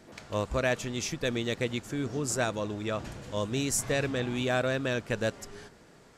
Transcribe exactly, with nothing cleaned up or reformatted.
A karácsonyi sütemények egyik fő hozzávalója, a méz termelői ára emelkedett.